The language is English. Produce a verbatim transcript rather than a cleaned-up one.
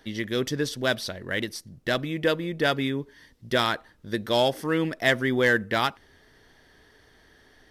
You should go to this website, right? It's w w w dot the golf room everywhere dot com.